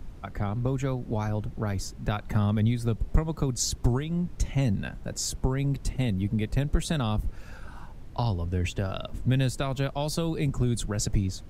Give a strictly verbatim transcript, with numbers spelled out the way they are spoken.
dot com, mojo wild rice dot com, and use the promo code spring ten. That's spring ten. You can get ten percent off all of their stuff. Mint Nostalgia also includes recipes,